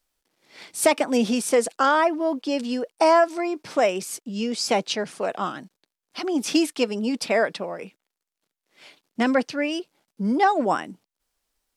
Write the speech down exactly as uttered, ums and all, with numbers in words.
Secondly, he says, I will give you every place you set your foot on. That means he's giving you territory. Number three, no one